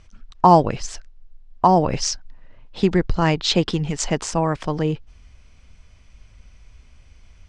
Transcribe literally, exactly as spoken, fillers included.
Always. Always," he replied, shaking his head sorrowfully.